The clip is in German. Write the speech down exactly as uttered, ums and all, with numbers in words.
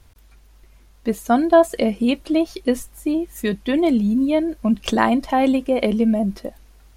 Besonders erheblich ist sie für dünne Linien und kleinteilige Elemente.